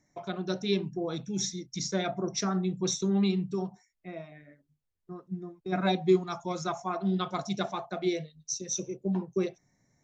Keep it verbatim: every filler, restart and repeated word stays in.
giocano da tempo e tu si, ti stai approcciando in questo momento, eh, non, non verrebbe una, cosa fa, una partita fatta bene, nel senso che comunque